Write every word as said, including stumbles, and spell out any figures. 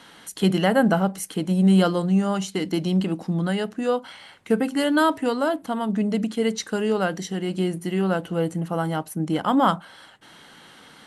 Kedilerden daha pis. Kedi yine yalanıyor, işte dediğim gibi kumuna yapıyor. Köpekleri ne yapıyorlar? Tamam, günde bir kere çıkarıyorlar dışarıya, gezdiriyorlar tuvaletini falan yapsın diye ama